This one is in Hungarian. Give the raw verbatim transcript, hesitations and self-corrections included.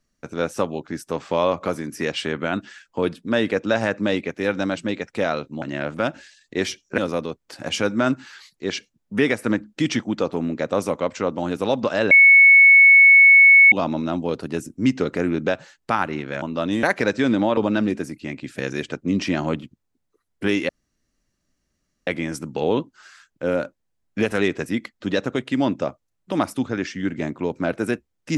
illetve Szabó Krisztoffal a Kazinci esében, hogy melyiket lehet, melyiket érdemes, melyiket kell a nyelvbe, és az adott esetben, és végeztem egy kicsi kutatómunkát azzal kapcsolatban, hogy ez a labda ellen fogalmam nem volt, hogy ez mitől került be pár éve mondani. Rá kellett jönnöm arról, nem létezik ilyen kifejezés, tehát nincs ilyen, hogy play against the ball, illetve létezik. Tudjátok, hogy ki mondta? Thomas Tuchel és Jürgen Klopp, mert ez egy